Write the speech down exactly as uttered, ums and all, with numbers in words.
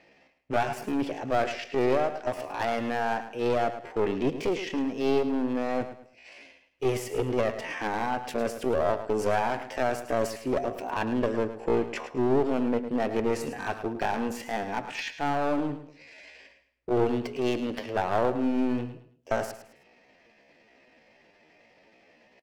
Was mich aber stört auf einer eher politischen Ebene, ist in der Tat, was du auch gesagt hast, dass wir auf andere Kulturen mit einer gewissen Arroganz herabschauen und eben glauben, dass